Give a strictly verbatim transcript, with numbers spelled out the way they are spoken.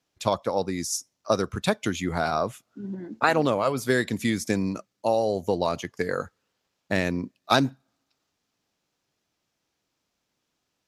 talk to all these other protectors you have. Mm-hmm. I don't know. I was very confused in all the logic there. And I'm